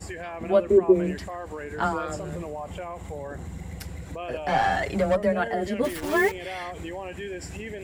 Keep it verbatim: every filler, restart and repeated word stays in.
You have what they problem in your carburetor, so um, that's something to watch out for. But, uh, uh, you know, what they're not eligible for. You want to do this even